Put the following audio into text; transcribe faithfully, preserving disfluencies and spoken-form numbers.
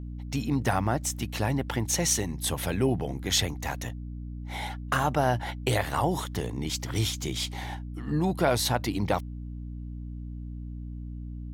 die ihm damals die kleine Prinzessin zur Verlobung geschenkt hatte. Aber er rauchte nicht richtig. Lukas hatte ihm da